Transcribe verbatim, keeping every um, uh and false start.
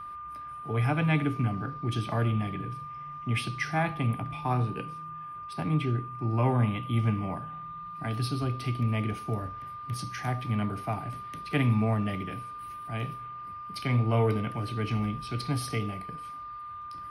Well, we have a negative number, which is already negative, and you're subtracting a positive. So that means you're lowering it even more, right? This is like taking negative four and subtracting a number five. It's getting more negative, right? It's getting lower than it was originally, so it's going to stay negative.